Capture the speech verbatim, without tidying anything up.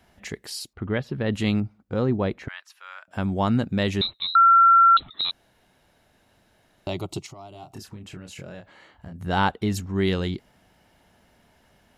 metrics: progressive edging, early weight transfer, and one that measures. They got to try it out this winter in Australia, and that is really